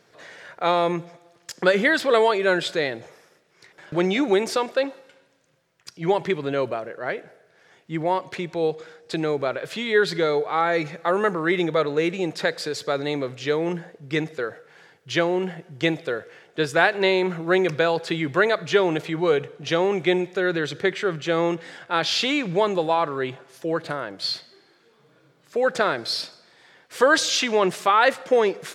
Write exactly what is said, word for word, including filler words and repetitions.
Um, but here's what I want you to understand. When you win something, you want people to know about it, right? You want people to know about it. A few years ago, I, I remember reading about a lady in Texas by the name of Joan Ginther. Joan Ginther. Does that name ring a bell to you? Bring up Joan if you would. Joan Ginther. There's a picture of Joan. Uh, she won the lottery four times. Four times. First, she won five point